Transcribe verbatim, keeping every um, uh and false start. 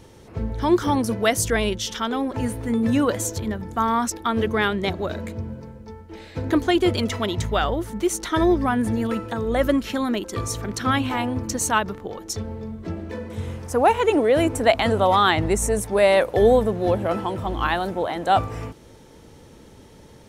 Hong Kong's West Drainage Tunnel is the newest in a vast underground network. Completed in twenty twelve, this tunnel runs nearly eleven kilometres from Tai Hang to Cyberport. So we're heading really to the end of the line. This is where all of the water on Hong Kong Island will end up.